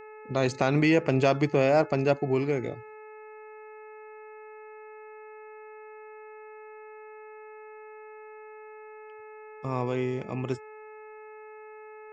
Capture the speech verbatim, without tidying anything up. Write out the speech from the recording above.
राजस्थान भी है, पंजाब भी तो है यार, पंजाब को भूल गए क्या? हाँ भाई, अमृत